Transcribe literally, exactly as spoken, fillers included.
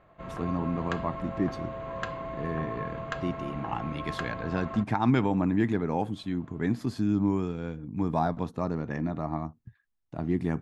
trænerrunden, der var bare klippet. Øh, det, det er meget mega svært. Altså de kampe, hvor man virkelig har været offensiv på venstre side mod, øh, mod Vipers, der har det været Anna, der har, der virkelig har